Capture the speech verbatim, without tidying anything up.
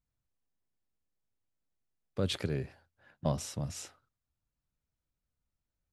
Pode crer. Nossa, massa.